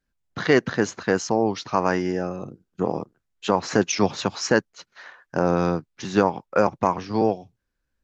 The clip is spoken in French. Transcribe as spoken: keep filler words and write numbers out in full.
très très stressant où je travaillais euh, genre, genre sept jours sur sept, euh, plusieurs heures par jour.